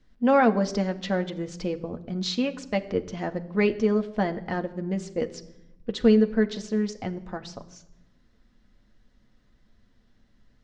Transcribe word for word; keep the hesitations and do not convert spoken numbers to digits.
Nora was to have charge of this table, and she expected to have a great deal of fun out of the misfits between the purchasers and the parcels.